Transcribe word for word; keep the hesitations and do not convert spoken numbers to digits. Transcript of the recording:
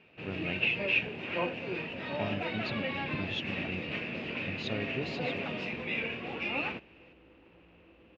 relationship on an intimate and personal level. And so this is